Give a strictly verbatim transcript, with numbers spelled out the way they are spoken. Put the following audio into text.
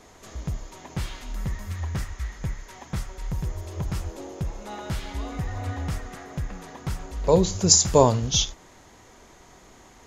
Both the sponge